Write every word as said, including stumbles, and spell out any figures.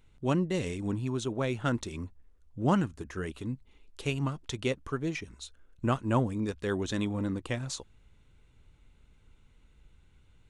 One day when he was away hunting, one of the Draken came up to get provisions, not knowing that there was anyone in the castle.